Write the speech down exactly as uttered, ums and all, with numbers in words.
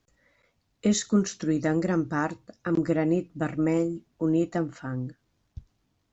És construïda en gran part amb granit vermell unit amb fang.